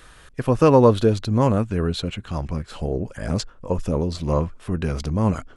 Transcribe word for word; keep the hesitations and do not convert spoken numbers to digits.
If Othello loves Desdemona, there is such a complex whole as Othello's love for Desdemona.